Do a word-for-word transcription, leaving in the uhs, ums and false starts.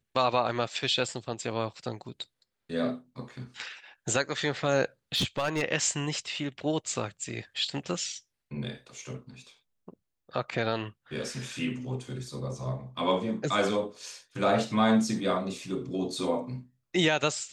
War aber einmal Fisch essen, fand sie aber auch dann gut. Ja, okay. Sagt auf jeden Fall, Spanier essen nicht viel Brot, sagt sie. Stimmt das? Nee, das stimmt nicht. Okay, dann. Wir essen viel Brot, würde ich sogar sagen. Aber wir, Es, also, vielleicht meint sie, wir haben nicht viele Brotsorten. ja, das,